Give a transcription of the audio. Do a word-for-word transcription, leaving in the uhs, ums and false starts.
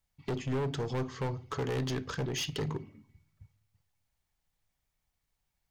Étudiante au Rockford College près de Chicago.